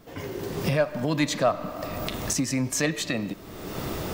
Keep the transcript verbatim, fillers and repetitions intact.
Herr Wodiczka, Sie sind selbstständig.